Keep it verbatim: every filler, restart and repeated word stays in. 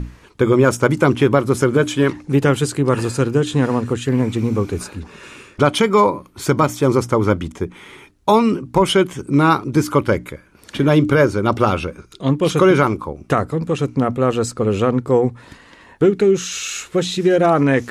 tego miasta. Witam Cię bardzo serdecznie. Witam wszystkich bardzo serdecznie. Roman Kościelniak, Dziennik Bałtycki. Dlaczego Sebastian został zabity? On poszedł na dyskotekę, czy na imprezę, na plażę on poszedł, z koleżanką. Tak, on poszedł na plażę z koleżanką. Był to już właściwie ranek